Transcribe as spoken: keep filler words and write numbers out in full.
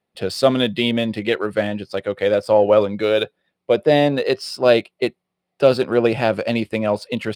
to summon a demon to get revenge. It's like, okay, that's all well and good. But then it's like, it doesn't really have anything else interesting